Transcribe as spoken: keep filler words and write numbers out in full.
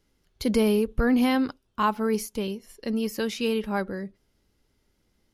Today, Burnham, Avery Staithe, and the associated harbour.